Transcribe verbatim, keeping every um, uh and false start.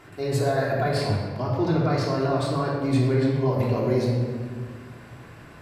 is a bass line. I pulled in a bass line last night using Reason. A lot of you got Reason.